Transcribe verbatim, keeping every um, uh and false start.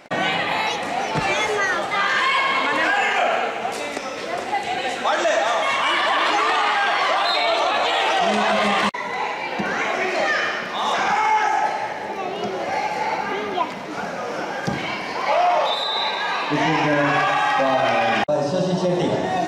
谢谢谢谢。